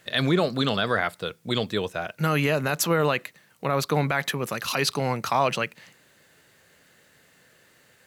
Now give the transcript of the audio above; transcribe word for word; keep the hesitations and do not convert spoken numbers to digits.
And we don't we don't ever have to, we don't deal with that. No, yeah, that's where like when I was going back to with like high school and college, like